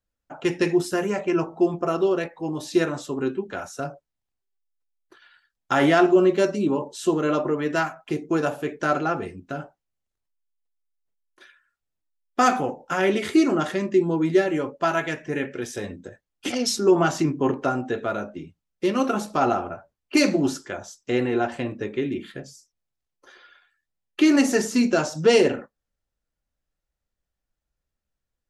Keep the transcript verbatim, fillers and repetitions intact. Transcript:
que te gustaría que los compradores conocieran sobre tu casa? ¿Hay algo negativo sobre la propiedad que pueda afectar la venta? Paco, a elegir un agente inmobiliario para que te represente, ¿qué es lo más importante para ti? En otras palabras, ¿qué buscas en el agente que eliges? ¿Qué necesitas ver